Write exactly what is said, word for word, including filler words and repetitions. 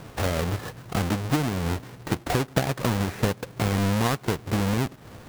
heads are beginning to take back ownership and market the